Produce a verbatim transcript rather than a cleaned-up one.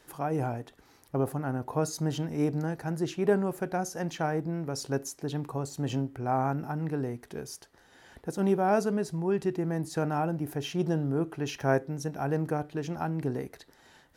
Freiheit. Aber von einer kosmischen Ebene kann sich jeder nur für das entscheiden, was letztlich im kosmischen Plan angelegt ist. Das Universum ist multidimensional und die verschiedenen Möglichkeiten sind alle im Göttlichen angelegt.